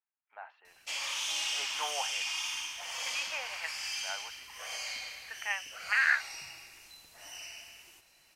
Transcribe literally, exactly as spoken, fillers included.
Massive. Ignore him. Can you hear him? No, what's he saying? Just going...